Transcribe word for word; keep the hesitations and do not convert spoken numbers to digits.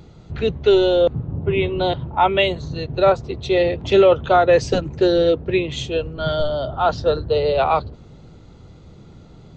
cât prin amenzi drastice celor care sunt prinși în astfel de acte.